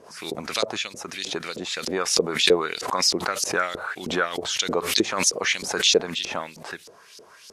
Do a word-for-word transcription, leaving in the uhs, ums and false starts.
dwa tysiące dwieście dwadzieścia dwie osoby wzięły w konsultacjach udział, z czego tysiąc osiemset siedemdziesiąt